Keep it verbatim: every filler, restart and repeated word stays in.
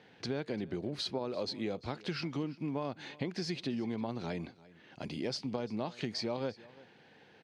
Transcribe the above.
Werk eine Berufswahl aus eher praktischen Gründen war, hängte sich der junge Mann rein. An die ersten beiden Nachkriegsjahre